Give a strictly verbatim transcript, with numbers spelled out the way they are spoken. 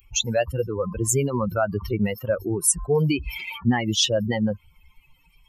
Vetar duva brzinom od dva do tri metra u sekundi, najviša dnevna